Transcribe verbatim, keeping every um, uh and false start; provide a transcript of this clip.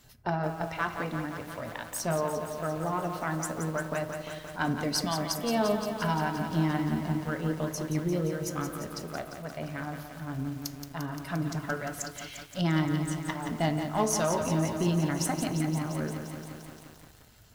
a, a pathway to market for that. So for a lot of farms that we work with, um, they're smaller scale, um, and, and we're able to be really responsive to what, what they have um, uh, coming to harvest. And uh, then also, you know, it being in our second year now, we're